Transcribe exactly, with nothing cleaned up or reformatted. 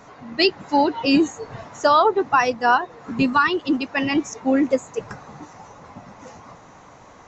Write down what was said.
Bigfoot is served by the Devine Independent School District.